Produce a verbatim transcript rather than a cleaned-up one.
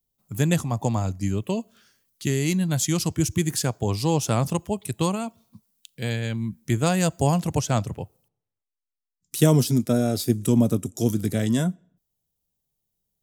Δεν έχουμε ακόμα αντίδοτο και είναι ένας ιός ο οποίος πήδηξε από ζώο σε άνθρωπο και τώρα ε, πηδάει από άνθρωπο σε άνθρωπο. Ποια όμως είναι τα συμπτώματα του κόβιντ δεκαεννιά?